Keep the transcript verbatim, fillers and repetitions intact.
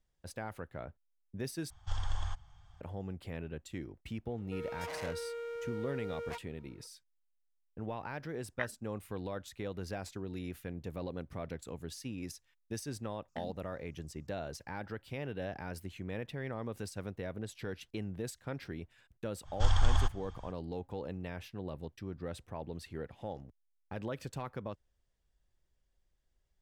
West Africa. This is at home in Canada too. People need access to learning opportunities. And while ADRA is best known for large-scale disaster relief and development projects overseas, this is not all that our agency does. ADRA Canada, as the humanitarian arm of the Seventh-day Adventist Church in this country, does all kinds of work on a local and national level to address problems here at home. I'd like to talk about